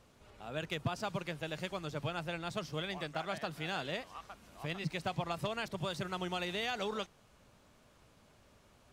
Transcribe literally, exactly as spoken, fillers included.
A ver qué pasa, porque en C L G cuando se pueden hacer el Nashor suelen intentarlo hasta el final, ¿eh? Fénix que está por la zona, esto puede ser una muy mala idea. Lourlo